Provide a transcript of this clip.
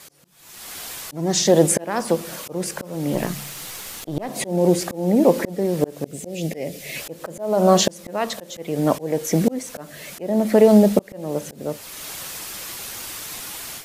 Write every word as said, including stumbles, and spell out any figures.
Вона ширить заразу руського міра. І я цьому руському міру кидаю виклик завжди. Як казала наша співачка чарівна Оля Цибульська, Ірина Фаріон не покинула себе.